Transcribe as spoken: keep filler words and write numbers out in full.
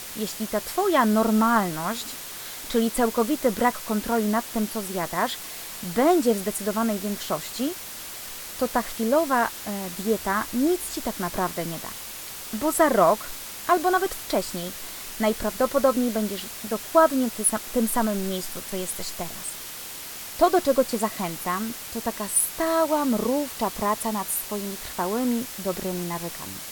Jeśli ta Twoja normalność, czyli całkowity brak kontroli nad tym, co zjadasz, będzie w zdecydowanej większości, to ta chwilowa dieta nic Ci tak naprawdę nie da. Bo za rok, albo nawet wcześniej, najprawdopodobniej będziesz dokładnie w tym samym miejscu, co jesteś teraz. To, do czego Cię zachęcam, to taka stała, mrówcza praca nad swoimi trwałymi, dobrymi nawykami.